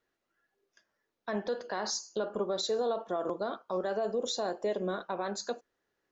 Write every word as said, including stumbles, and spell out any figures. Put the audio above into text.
En tot cas, l'aprovació de la pròrroga haurà de dur-se a terme abans que finalitzi